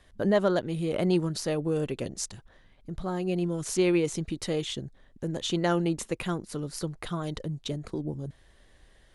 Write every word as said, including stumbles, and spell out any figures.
but never let me hear anyone say a word against her, implying any more serious imputation than that she now needs the counsel of some kind and gentle woman.